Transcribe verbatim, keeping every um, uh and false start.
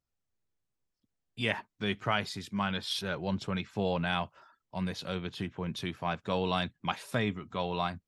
Yeah, the price is minus uh, one twenty-four now on this over two point two five goal line. My favorite goal line